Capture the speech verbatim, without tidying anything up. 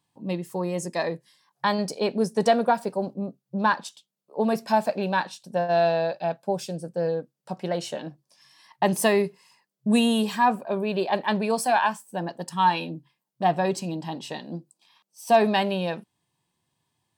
maybe four years ago. And it was the demographic matched, almost perfectly matched the uh, portions of the population. And so we have a really, and, and we also asked them at the time their voting intention. So many of